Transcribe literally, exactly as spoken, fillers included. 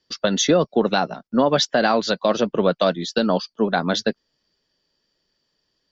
La suspensió acordada no abastarà els acords aprovatoris de nous programes d'actuació.